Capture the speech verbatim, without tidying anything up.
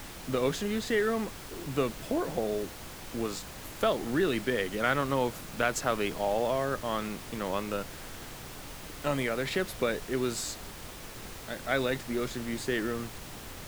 the Ocean View stateroom, the porthole was felt really big, and I don't know if that's how they all are on, you know, on the on the other ships, but it was, I, I liked the Ocean View stateroom.